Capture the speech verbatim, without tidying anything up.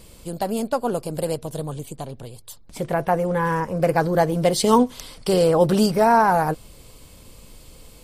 Ayuntamiento, con lo que en breve podremos licitar el proyecto. Se trata de una envergadura de inversión que obliga a